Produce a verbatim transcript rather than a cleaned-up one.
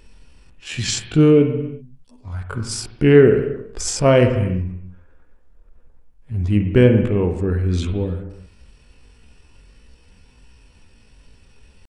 She stood like a spirit beside him, and he bent over his work.